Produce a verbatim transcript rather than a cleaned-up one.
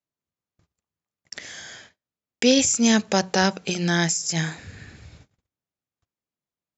Песня Потап и Настя.